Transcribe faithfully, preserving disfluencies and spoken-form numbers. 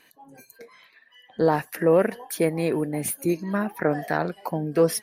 La flor tiene un estigma frontal con dos